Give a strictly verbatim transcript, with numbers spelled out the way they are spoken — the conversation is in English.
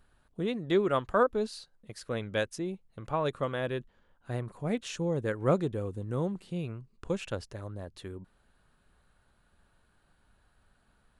"We didn't do it on purpose," exclaimed Betsy, and Polychrome added, "I am quite sure that Ruggedo, the Gnome King, pushed us down that tube."